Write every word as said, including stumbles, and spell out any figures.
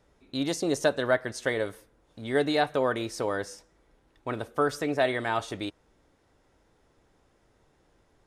You just need to set the record straight of, you're the authority source. One of the first things out of your mouth should be,